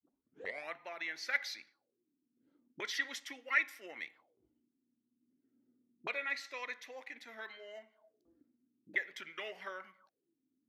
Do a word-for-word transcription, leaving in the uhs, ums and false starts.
hard body and sexy. But she was too white for me. But then I started talking to her more, getting to know her,